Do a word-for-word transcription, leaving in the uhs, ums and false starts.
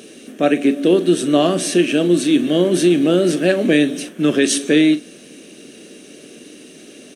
para que todos nós sejamos irmãos e irmãs realmente, no respeito,